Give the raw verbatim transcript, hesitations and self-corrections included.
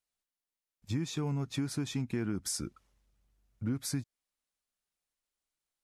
重症の中枢神経ループス、ループス